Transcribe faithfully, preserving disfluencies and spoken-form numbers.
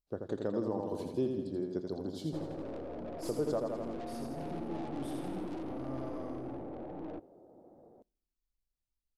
Quelqu'un d'autre va en profiter et puis peut-être te rouler dessus. Ça peut être ça.